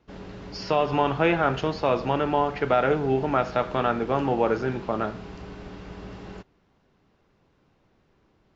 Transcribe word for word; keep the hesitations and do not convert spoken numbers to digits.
سازمان‌هایی همچون سازمان ما که برای حقوق مصرف کنندگان مبارزه می‌کنند